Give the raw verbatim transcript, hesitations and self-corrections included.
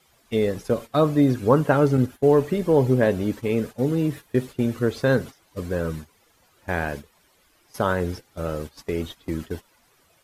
And so of these one thousand four people who had knee pain, only fifteen percent of them had signs of stage two to